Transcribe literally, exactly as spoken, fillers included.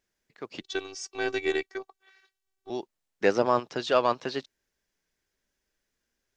Yok, hiç canını sıkmaya da gerek yok. Bu dezavantajı avantaja